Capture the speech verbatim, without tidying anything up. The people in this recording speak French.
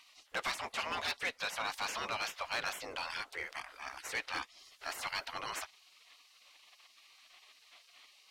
de façon purement gratuite sur la façon de restaurer la scène dans la pub. Ensuite, la, la serait tendance